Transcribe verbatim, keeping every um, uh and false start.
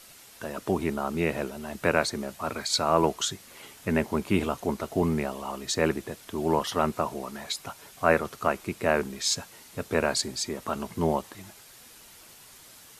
ja puhinaa miehellä näin peräsimen varressa aluksi, ennen kuin kihlakunta kunnialla oli selvitetty ulos rantahuoneesta, airot kaikki käynnissä ja peräsin siepannut nuotin.